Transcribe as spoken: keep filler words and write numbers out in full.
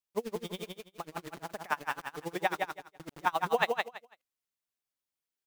พรุ่งนี้มันมันเป็นเทศกาลนะรู้หรือยังยาวด้วย